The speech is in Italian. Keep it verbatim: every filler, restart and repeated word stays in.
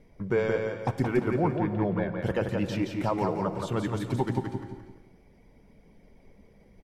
Beh, attirerebbe molto il nome, perché ti dici, cavolo, una persona di questo tipo che...